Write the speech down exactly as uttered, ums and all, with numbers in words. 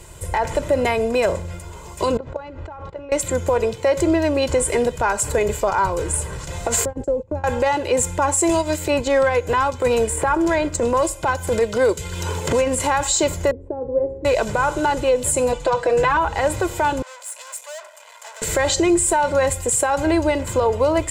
at the Penang Mill. Undu Point topped the list, reporting thirty millimeters in the past twenty-four hours. A frontal cloud band is passing over Fiji right now, bringing some rain to most parts of the group. Winds have shifted southwesterly about Nadi and Singatoka now as the front moves eastward. The freshening southwest to southerly wind flow will